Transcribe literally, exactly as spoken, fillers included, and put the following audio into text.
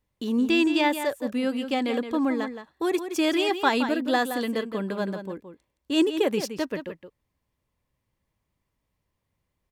Indian gas ഉപയോഗിക്കാൻ എളുപ്പമുള്ള ഒരു ചെറിയ ഫൈബർ ഗ്ലാസ് സിലിണ്ടർ കൊണ്ടുവന്നപ്പോൾ എനിക്ക് അത് ഇഷ്ടപ്പെട്ടു.